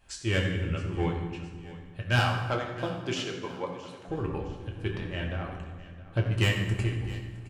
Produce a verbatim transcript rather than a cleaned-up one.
It's the end of the voyage. And now, having plunked the ship of what was portable and fit to hand out, I began with the cable.